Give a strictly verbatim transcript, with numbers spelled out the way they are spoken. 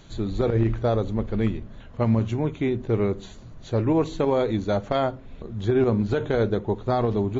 زره هکتاره ځمکه نه وي، په مجموع کې تر څلور سوه اضافه جریبه مځکه د کوکنارو د وجود